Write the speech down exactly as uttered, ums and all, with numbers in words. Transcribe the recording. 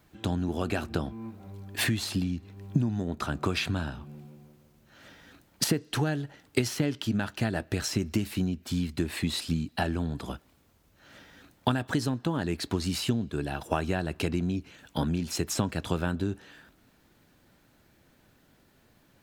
en nous regardant. Fuseli nous montre un cauchemar. Cette toile est celle qui marqua la percée définitive de Fuseli à Londres. En la présentant à l'exposition de la Royal Academy en mille sept cent quatre-vingt-deux,